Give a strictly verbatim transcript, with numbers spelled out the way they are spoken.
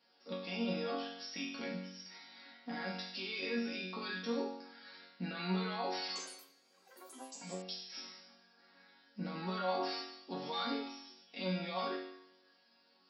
Okay, your sequence. And k is equal to number of oops, number of ones in your